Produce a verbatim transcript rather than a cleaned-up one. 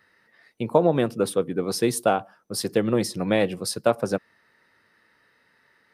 Em qual momento da sua vida você está? Você terminou o ensino médio? Você está fazendo